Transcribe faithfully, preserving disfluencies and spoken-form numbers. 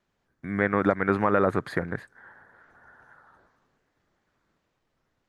Menos, la menos mala de las opciones.